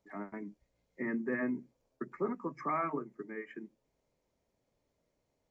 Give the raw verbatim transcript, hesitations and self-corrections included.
time. And then for clinical trial information,